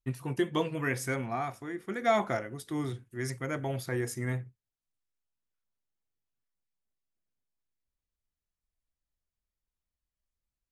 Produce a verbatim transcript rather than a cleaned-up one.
A gente ficou um tempão conversando lá, foi, foi legal, cara, gostoso. De vez em quando é bom sair assim, né?